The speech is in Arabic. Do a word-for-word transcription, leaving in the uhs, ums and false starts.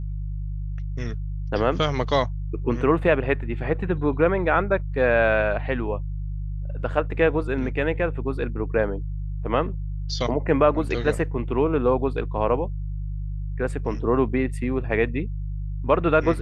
مم. تمام. فاهمك اه. مم. الكنترول فيها بالحته دي، فحته البروجرامنج عندك آه، حلوه. دخلت كده جزء مم. الميكانيكال في جزء البروجرامنج. تمام. صح. وممكن بقى جزء منطقة. كلاسيك كنترول اللي هو جزء الكهرباء، كلاسيك مم. كنترول وبي ال سي والحاجات دي. برضو ده مم. جزء